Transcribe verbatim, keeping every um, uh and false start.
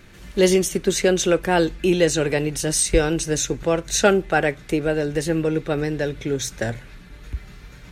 Les institucions locals i les organitzacions de suport són part activa del desenvolupament del clúster.